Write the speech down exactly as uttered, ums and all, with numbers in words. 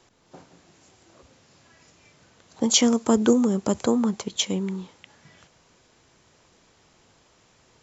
сначала подумай а потом отвечай мне